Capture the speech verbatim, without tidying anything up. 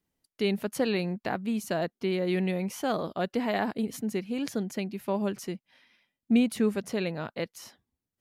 det er en fortælling, der viser, at det er jo nuanceret, og det har jeg sådan set hele tiden tænkt i forhold til MeToo-fortællinger, at